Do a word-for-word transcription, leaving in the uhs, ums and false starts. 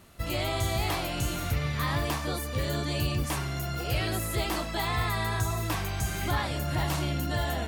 I leave those buildings in a single bound, flying, crashing, burn.